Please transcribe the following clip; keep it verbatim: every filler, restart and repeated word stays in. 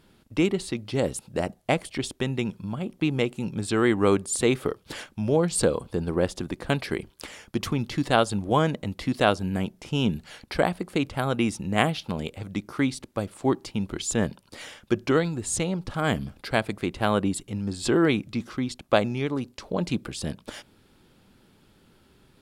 Data suggests that extra spending might be making Missouri roads safer, more so than the rest of the country. Between two thousand one and two thousand nineteen, traffic fatalities nationally have decreased by fourteen percent. But during the same time, traffic fatalities in Missouri decreased by nearly twenty percent.